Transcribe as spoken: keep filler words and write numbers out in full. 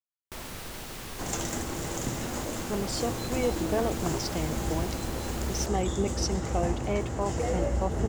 From a software development standpoint, this made mixing code ad hoc and often